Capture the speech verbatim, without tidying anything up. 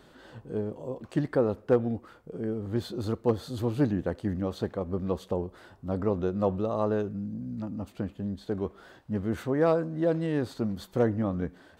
Kilka lat temu złożyli taki wniosek, abym dostał Nagrodę Nobla, ale na, na szczęście nic z tego nie wyszło. Ja, ja nie jestem spragniony